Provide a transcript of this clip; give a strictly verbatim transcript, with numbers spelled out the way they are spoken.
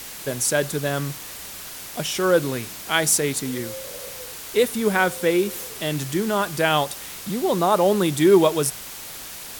then said to them, "Assuredly, I say to you, if you have faith and do not doubt, you will not only do what was